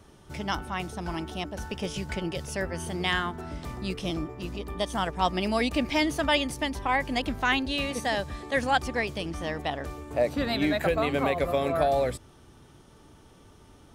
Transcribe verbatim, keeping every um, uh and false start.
Could not find someone on campus because you couldn't get service, and now you can, you get, that's not a problem anymore. You can pin somebody in Spence Park and they can find you, so there's lots of great things that are better. Heck, couldn't even you couldn't even make a phone call or